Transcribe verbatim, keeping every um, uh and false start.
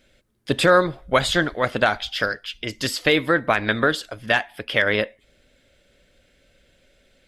The term Western Orthodox Church is disfavored by members of that vicariate.